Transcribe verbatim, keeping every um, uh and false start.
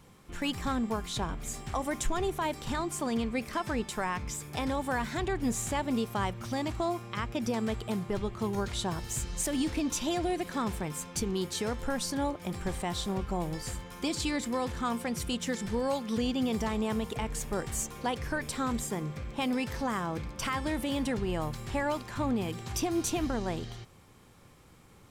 pre-con workshops, over twenty-five counseling and recovery tracks, and over one hundred seventy-five clinical, academic, and biblical workshops, so you can tailor the conference to meet your personal and professional goals. This year's World Conference features world-leading and dynamic experts like Kurt Thompson, Henry Cloud, Tyler Vanderweel, Harold Koenig, Tim Timberlake,